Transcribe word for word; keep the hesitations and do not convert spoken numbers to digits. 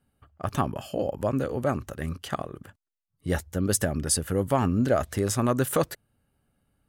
att han var havande och väntade en kalv. Jätten bestämde sig för att vandra tills han hade fött.